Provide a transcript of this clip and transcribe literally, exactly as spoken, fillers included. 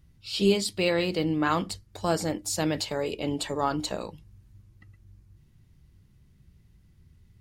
She is buried in Mount Pleasant Cemetery in Toronto.